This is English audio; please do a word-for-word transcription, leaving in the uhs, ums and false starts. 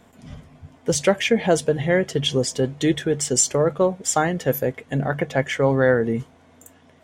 The structure has been heritage listed due to its historical, scientific and architectural rarity.